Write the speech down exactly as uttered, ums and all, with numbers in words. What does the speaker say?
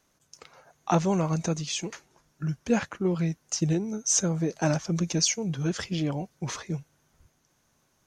Avant leur interdiction, le perchloréthylène servait à la fabrication de réfrigérants au fréon.